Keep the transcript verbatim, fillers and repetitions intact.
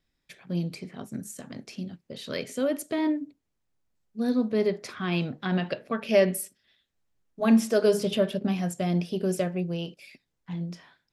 probably in two thousand seventeen officially. So it's been a little bit of time. Um, I've got four kids. One still goes to church with my husband. He goes every week, and